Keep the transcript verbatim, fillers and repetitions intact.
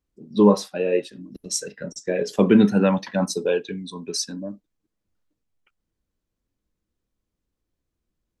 sowas feiere ich immer. Das ist echt ganz geil. Es verbindet halt einfach die ganze Welt irgendwie so ein bisschen, ne?